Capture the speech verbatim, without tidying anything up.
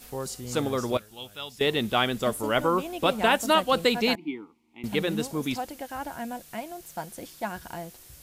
similar to what Blofeld did in Diamonds Are Forever, but that's not what they did here. And given this movie's... heute gerade einmal einundzwanzig Jahre alt.